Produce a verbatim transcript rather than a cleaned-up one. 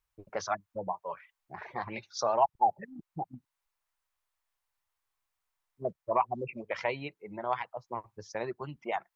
في كاس العالم ألفين وأربعتاشر. يعني بصراحه، أنا بصراحه مش متخيل ان انا واحد اصلا في السنه دي كنت يعني